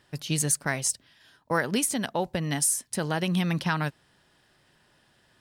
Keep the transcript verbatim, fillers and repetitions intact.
with Jesus Christ, or at least an openness to letting him encounter